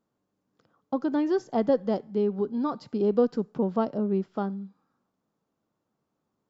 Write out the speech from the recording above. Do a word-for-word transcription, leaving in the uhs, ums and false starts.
organisers added that they would not be able to provide a refund